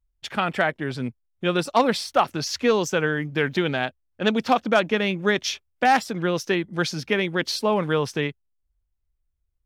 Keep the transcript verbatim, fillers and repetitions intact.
contractors and, you know, there's other stuff, the skills that are, they're doing that. And then we talked about getting rich fast in real estate versus getting rich slow in real estate.